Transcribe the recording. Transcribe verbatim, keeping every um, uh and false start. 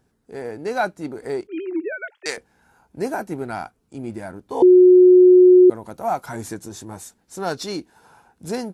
えー、ネガティブ、えー、ネガティブな意味であるとの方は解説します。すなわち全